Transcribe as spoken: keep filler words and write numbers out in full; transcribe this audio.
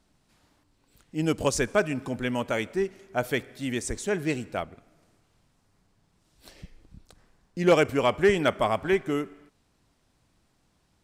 Il ne procède pas d'une complémentarité affective et sexuelle véritable. Il aurait pu rappeler, il n'a pas rappelé que